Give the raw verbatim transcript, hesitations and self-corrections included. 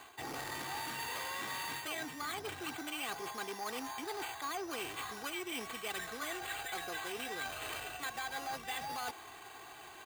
Fans lined the streets of Minneapolis Monday morning, even the skyways, waiting to get a glimpse of the Lady Lynx. My daughter loves basketball.